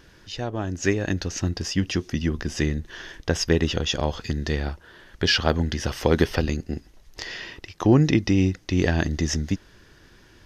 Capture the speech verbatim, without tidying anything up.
Ich habe ein sehr interessantes YouTube-Video gesehen, das werde ich euch auch in der Beschreibung dieser Folge verlinken. Die Grundidee, die er in diesem Video